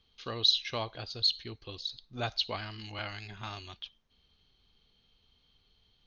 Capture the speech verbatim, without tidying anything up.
throws chalk at his pupils. That's why I'm wearing a helmet.